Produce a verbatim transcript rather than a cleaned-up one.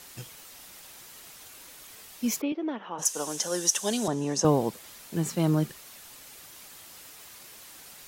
He stayed in that hospital until he was twenty-one years old, and his family